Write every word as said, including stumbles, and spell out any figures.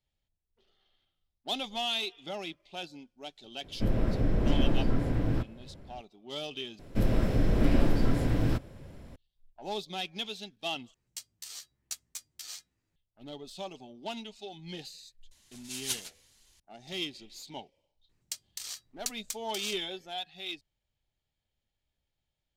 One of my very pleasant recollections of growing up in this part of the world is of those magnificent buns, and there was sort of a wonderful mist in the air, a haze of smoke. And every four years, that haze